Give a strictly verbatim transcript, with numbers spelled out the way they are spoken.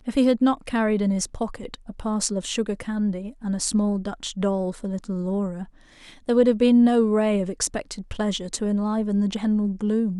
If he had not carried in his pocket a parcel of sugar candy and a small Dutch doll for little Laura, there would have been no ray of expected pleasure to enliven the general gloom.